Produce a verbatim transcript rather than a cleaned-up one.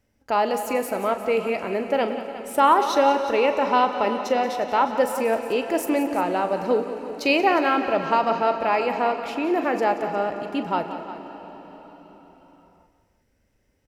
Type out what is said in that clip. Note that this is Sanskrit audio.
कालस्य समाप्तेः अनन्तरं सा.श.त्रयतः पञ्च शताब्दस्य एकस्मिन् कालावधौ चेरानां प्रभावः प्रायः क्षीणः जातः इति भाति।